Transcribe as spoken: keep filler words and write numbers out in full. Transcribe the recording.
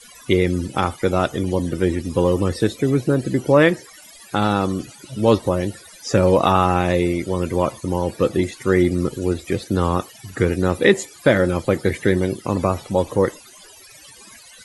game after that in one division below my sister was meant to be playing. Um, was playing. So I wanted to watch them all, but the stream was just not good enough. It's fair enough, like they're streaming on a basketball court.